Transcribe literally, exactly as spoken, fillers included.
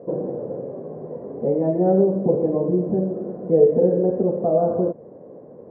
Engañados porque nos dicen que de tres metros para abajo